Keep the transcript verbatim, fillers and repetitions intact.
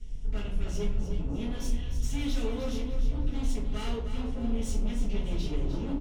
para fazer com que Minas seja hoje o principal fornecimento de energia.